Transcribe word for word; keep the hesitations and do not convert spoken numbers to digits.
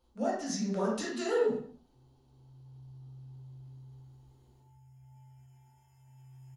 What does he want to do?